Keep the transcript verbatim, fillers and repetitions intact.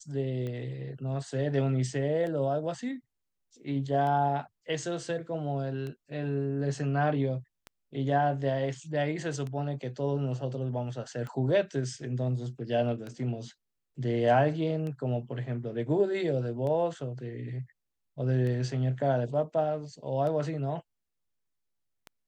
de, no sé, de Unicel o algo así, y ya eso ser como el, el escenario, y ya de ahí, de ahí se supone que todos nosotros vamos a hacer juguetes, entonces pues ya nos vestimos de alguien, como por ejemplo de Woody o de Buzz o de, o de señor cara de papas o algo así, ¿no?